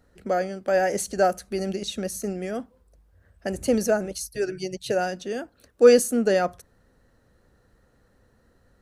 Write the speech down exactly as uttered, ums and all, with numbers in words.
Banyo bayağı eskidi artık, benim de içime sinmiyor. Hani temiz vermek istiyorum yeni kiracıya. Boyasını da yaptım.